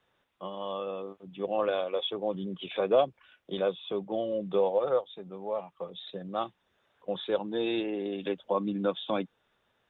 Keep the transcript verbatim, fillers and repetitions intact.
euh, durant la, la seconde intifada. Et la seconde horreur, c'est de voir ses mains concerner les trois mille neuf cents